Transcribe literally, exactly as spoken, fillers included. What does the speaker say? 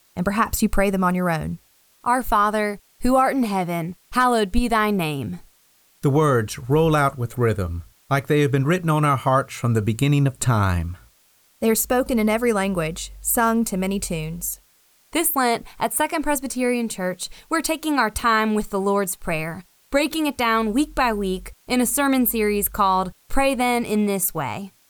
and perhaps you pray them on your own. Our Father, who art in heaven, hallowed be thy name. The words roll out with rhythm, like they have been written on our hearts from the beginning of time. They are spoken in every language, sung to many tunes. This Lent, at Second Presbyterian Church, we're taking our time with the Lord's Prayer, breaking it down week by week in a sermon series called Pray Then in This Way.